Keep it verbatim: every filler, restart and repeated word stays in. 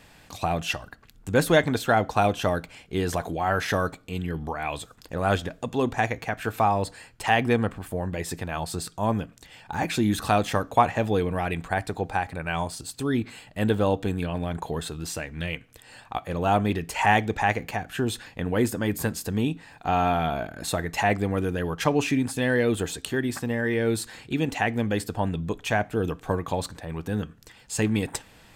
CloudShark. The best way I can describe CloudShark is like Wireshark in your browser. It allows you to upload packet capture files, tag them, and perform basic analysis on them. I actually use CloudShark quite heavily when writing Practical Packet Analysis three and developing the online course of the same name. Uh, it allowed me to tag the packet captures in ways that made sense to me, uh, so I could tag them whether they were troubleshooting scenarios or security scenarios, even tag them based upon the book chapter or the protocols contained within them. Saved me a